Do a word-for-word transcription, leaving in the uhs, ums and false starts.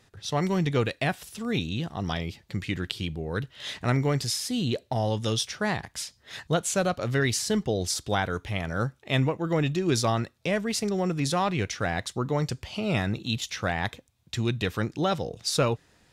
So I'm going to go to F three on my computer keyboard, and I'm going to see all of those tracks. Let's set up a very simple splatter panner, and what we're going to do is on every single one of these audio tracks, we're going to pan each track to a different level. So